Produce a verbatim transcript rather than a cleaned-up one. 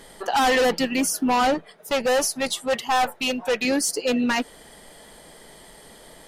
are relatively small figures which would have been produced in micrometers.